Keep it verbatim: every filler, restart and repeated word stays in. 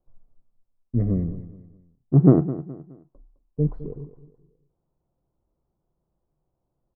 Mm-hmm. Mm-hmm. I think so.